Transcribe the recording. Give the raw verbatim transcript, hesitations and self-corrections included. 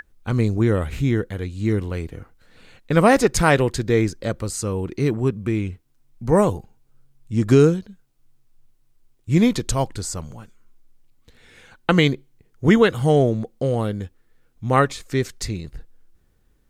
I mean, we are here at a year later. And if I had to title today's episode, it would be, Bro, you good? You need to talk to someone. I mean, we went home on March fifteenth.